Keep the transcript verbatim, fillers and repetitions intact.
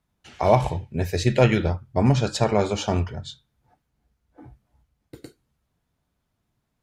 ¡ abajo! ¡ necesito ayuda! ¡ vamos a echar las dos anclas!